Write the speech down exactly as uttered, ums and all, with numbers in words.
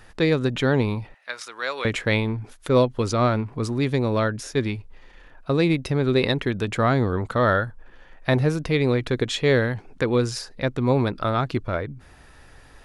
day of the journey, as the railway train Philip was on was leaving a large city, a lady timidly entered the drawing-room car and hesitatingly took a chair that was at the moment unoccupied.